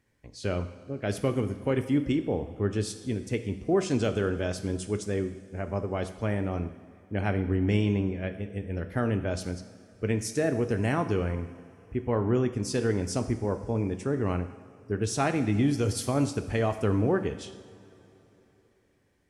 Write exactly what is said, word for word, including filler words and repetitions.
So look, I've spoken with quite a few people who are just, you know, taking portions of their investments, which they have otherwise planned on, you know, having remaining uh, in, in their current investments. But instead, what they're now doing, people are really considering, and some people are pulling the trigger on it, they're deciding to use those funds to pay off their mortgage.